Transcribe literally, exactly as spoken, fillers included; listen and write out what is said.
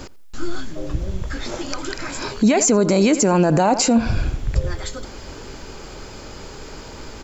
я сегодня ездила на дачу.